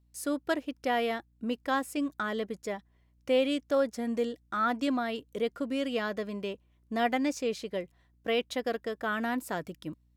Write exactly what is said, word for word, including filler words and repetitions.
Super ഹിറ്റായ Mika Singh ആലപിച്ച തേരി തോ ഝന്ദിൽ ആദ്യമായി രഘുബീർ യാദവിന്റെ നടനശേഷികൾ പ്രേക്ഷകർക്ക് കാണാൻ സാധിക്കും.